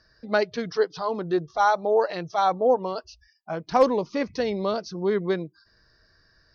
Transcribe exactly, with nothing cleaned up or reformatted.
Make two trips home and did five more and five more months, a total of fifteen months, and we've been